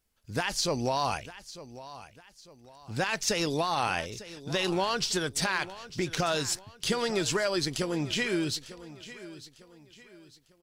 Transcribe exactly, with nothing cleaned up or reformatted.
That's a lie. That's a lie. That's a lie. That's a lie. That's a lie. They launched an attack because killing Israelis and killing Jews